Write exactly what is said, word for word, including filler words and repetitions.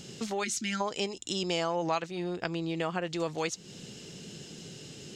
voicemail in email. A lot of you, I mean, you know how to do a voice